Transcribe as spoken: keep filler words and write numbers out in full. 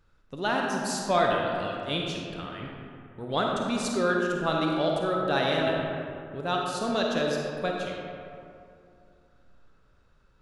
The lads of Sparta of ancient time were wont to be scourged upon the altar of Diana without so much as a quenching.